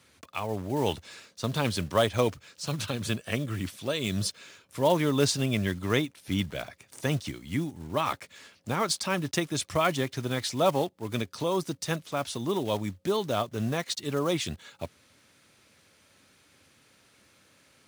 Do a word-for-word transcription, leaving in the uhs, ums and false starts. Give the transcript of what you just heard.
our world, sometimes in bright hope, sometimes in angry flames. For all your listening and your great feedback, thank you. You rock. Now it's time to take this project to the next level. We're going to close the tent flaps a little while we build out the next iteration, a